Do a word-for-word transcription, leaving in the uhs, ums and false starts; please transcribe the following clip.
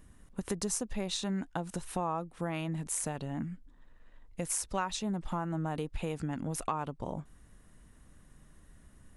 With the dissipation of the fog, rain had set in. Its splashing upon the muddy pavement was audible.